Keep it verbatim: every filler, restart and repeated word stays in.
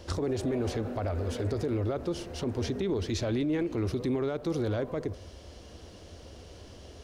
jóvenes menos parados. Entonces los datos son positivos y se alinean con los últimos datos de la E P A. Que